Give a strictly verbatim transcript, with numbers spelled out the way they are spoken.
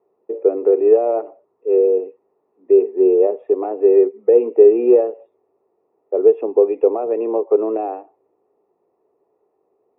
Pero en realidad, eh, desde hace más de veinte días, tal vez un poquito más, venimos con una